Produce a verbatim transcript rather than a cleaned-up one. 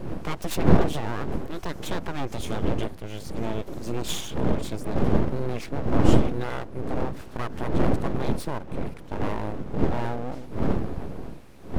Tak to się wydarzyło. No tak, trzeba pamiętać o ludziach, którzy zginęli z niż ojczyzny. Myśmy poszli na grób prapradziadka mojej córki, którą